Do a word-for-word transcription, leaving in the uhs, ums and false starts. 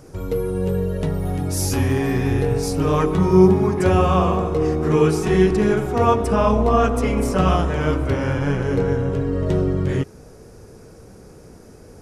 Since Lord Buddha proceeded from Tawatingsa heaven,